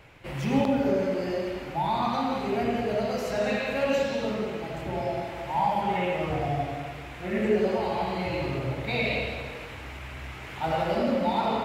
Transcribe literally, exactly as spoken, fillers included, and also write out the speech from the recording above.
June மாதம் இரண்டு தடவை செலக்டட் ஸ்டூடெண்ட் மட்டும் ஆன்லைன் வரும், ரெண்டு தடவை ஆன்லைன் வரும். ஓகே, அதில் வந்து மார்க்